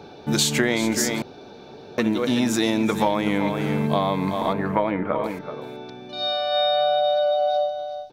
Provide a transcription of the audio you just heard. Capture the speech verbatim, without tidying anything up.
the strings and ease in the volume um, on your volume pedal.